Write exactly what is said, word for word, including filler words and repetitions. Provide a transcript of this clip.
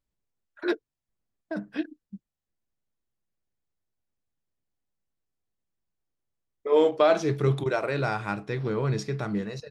No, parce, procura relajarte, huevón. Es que también es